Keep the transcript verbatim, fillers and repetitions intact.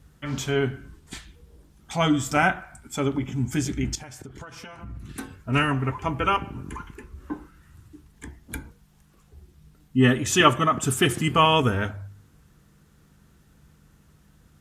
I'm going to close that so that we can physically test the pressure, and now I'm going to pump it up. Yeah, you see I've gone up to fifty bar there.